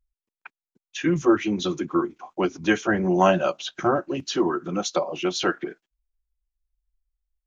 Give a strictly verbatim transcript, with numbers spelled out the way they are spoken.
Two versions of the group, with differing line-ups, currently tour the Nostalgia circuit.